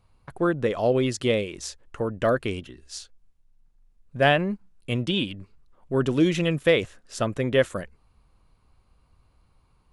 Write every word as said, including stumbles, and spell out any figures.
Backward they always gaze, toward dark ages. Then, indeed, were delusion and faith something different.